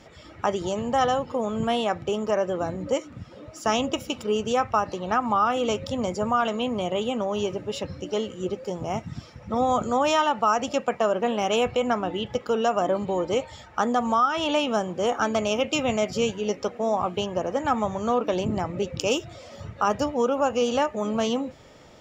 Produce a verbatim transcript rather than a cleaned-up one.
அது எந்த அளவுக்கு உண்மை அப்படிங்கிறது வந்து சயின்டிஃபிக் ரீதியாக பார்த்திங்கன்னா மா இலைக்கு நிஜமாலுமே நிறைய நோய் எதிர்ப்பு சக்திகள் இருக்குங்க. நோ நோயால் பாதிக்கப்பட்டவர்கள் நிறைய பேர் நம்ம வீட்டுக்குள்ளே வரும்போது அந்த மா இலை வந்து அந்த நெகட்டிவ் எனர்ஜியை இழுத்துக்கும் அப்படிங்கிறது நம்ம முன்னோர்களின் நம்பிக்கை. அது ஒரு வகையில் உண்மையும்